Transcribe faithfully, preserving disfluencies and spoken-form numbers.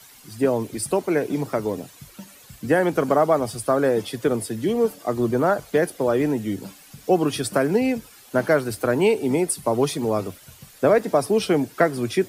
сделан из тополя и махагона. Диаметр барабана составляет четырнадцать дюймов, а глубина пять с половиной дюймов. Обручи стальные, на каждой стороне имеется по восемь лагов. Давайте послушаем, как звучит